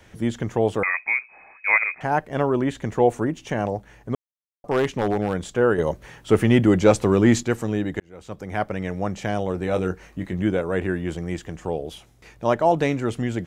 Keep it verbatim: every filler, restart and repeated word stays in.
These controls are a hack and a release control for each channel, and those are operational when we're in stereo. So if you need to adjust the release differently because you have something happening in one channel or the other, you can do that right here using these controls. Now, like all dangerous music